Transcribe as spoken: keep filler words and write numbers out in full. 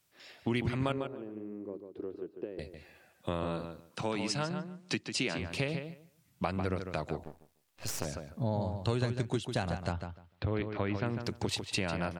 우리 반말하는 거 들었을 때 어, 더 이상 듣지 않게 만들었다고 했어요. 어, 더 이상 듣고 싶지 않았다. 더, 더 이상 듣고 싶지 않았,